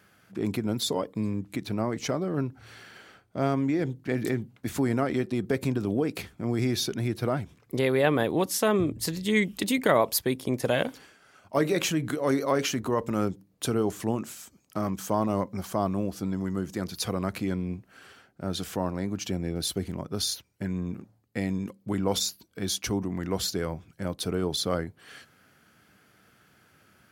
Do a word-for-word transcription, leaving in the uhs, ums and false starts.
and get an insight and get to know each other. And, um, yeah, and, and before you know it, you're at the back end of the week, and we're here sitting here today. Yeah, we are, mate. What's um? So did you did you grow up speaking Te Reo? I actually I, I actually grew up in a Te Reo fluent um, whānau up in the far north, and then we moved down to Taranaki, and uh, there's a foreign language down there that's speaking like this, and and we lost as children we lost our our Te Reo. So